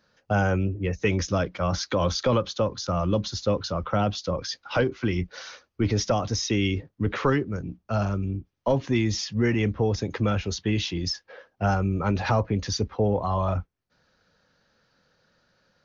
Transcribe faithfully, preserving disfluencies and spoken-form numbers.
Um, you know, things like our, our scallop stocks, our lobster stocks, our crab stocks. Hopefully, we can start to see recruitment um, of these really important commercial species um, and helping to support our